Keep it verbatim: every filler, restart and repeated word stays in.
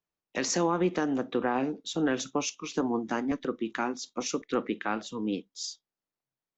El seu hàbitat natural són els boscos de muntanya tropicals o subtropicals humits.